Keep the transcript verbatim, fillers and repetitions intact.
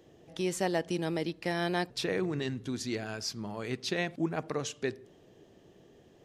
Chiesa latinoamericana. C'è un entusiasmo e c'è una prospettiva